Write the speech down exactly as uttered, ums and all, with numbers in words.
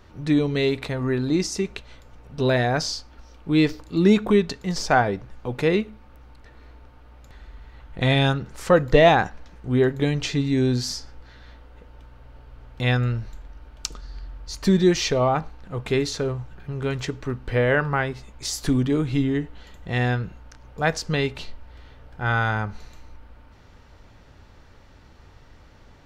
do you make a realistic glass with liquid inside, okay? And for that we are going to use an studio shot, okay? So I'm going to prepare my studio here, and let's make uh,